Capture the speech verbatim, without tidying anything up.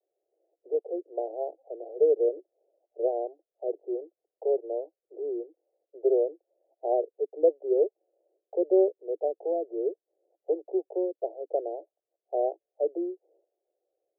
ᱡᱚᱠᱷᱮᱡ ᱢᱟᱦᱟ ᱚᱱᱚᱬᱦᱮ ᱨᱮᱱ ᱨᱟᱢ, ᱚᱨᱡᱩᱱ, ᱠᱚᱨᱱᱚ, ᱵᱷᱤᱢ, ᱫᱨᱳᱱ ᱟᱨ ᱮᱠᱞᱚᱵᱽᱵᱚ ᱠᱚᱫᱚ ᱢᱮᱛᱟ ᱠᱚᱣᱟ ᱡᱮ ᱩᱱᱠᱩ ᱠᱚ ᱛᱟᱦᱮᱸ ᱠᱟᱱᱟ ᱟᱹᱰᱤ